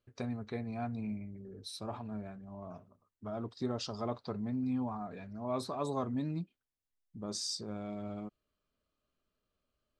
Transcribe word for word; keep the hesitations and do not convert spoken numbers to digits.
تاني مكاني يعني الصراحة ما يعني هو بقاله كتير شغال أكتر مني، وع يعني هو أص- أصغر مني بس.